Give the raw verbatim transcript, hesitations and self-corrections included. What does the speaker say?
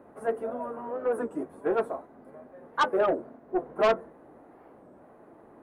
aqui no, no, nas equipes. Veja só. Abel, o próprio